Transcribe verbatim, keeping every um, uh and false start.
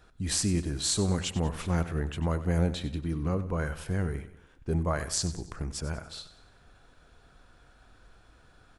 You see, it is so much more flattering to my vanity to be loved by a fairy than by a simple princess.